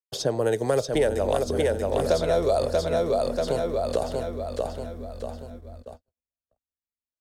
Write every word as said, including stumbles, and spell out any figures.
semmoinen, niin kuin mä en ole pientä lasta. Tämä mennään yöllä, tämä mennään yöllä, tämä mennään yöllä, tämä mennään yöllä.